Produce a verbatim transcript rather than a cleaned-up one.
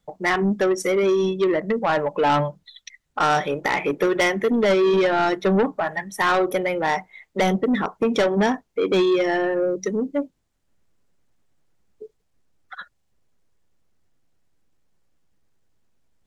một năm tôi sẽ đi du lịch nước ngoài một lần. Ờ, hiện tại thì tôi đang tính đi uh, Trung Quốc vào năm sau, cho nên là đang tính học tiếng Trung đó để đi uh, Trung Quốc đấy.